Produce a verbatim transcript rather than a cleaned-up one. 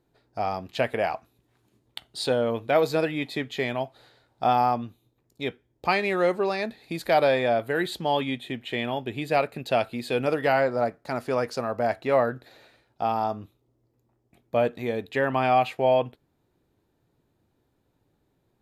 Um, check it out. So that was another YouTube channel. Um, you know, Pioneer Overland, he's got a, a very small YouTube channel, but he's out of Kentucky. So another guy that I kind of feel like is in our backyard. Um, but yeah, Jeremiah Oshwald.